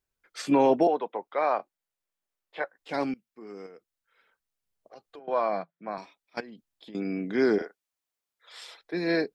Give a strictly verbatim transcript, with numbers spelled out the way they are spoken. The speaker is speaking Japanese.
スノーボードとか、キャキャンプ、あとは、まあ、ハイキング、で、